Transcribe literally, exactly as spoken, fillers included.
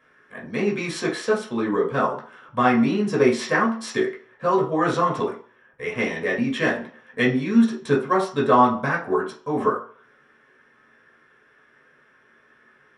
and may be successfully repelled by means of a stout stick held horizontally, a hand at each end, and used to thrust the dog backwards over.